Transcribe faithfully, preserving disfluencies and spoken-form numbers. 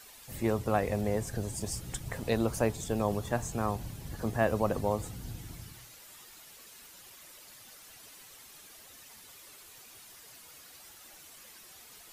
feel like amazed because it's just, it looks like just a normal chest now compared to what it was.